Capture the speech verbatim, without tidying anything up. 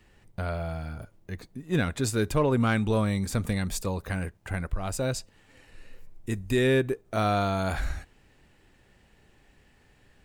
uh, you know, just a totally mind blowing, something I'm still kind of trying to process. It did, uh,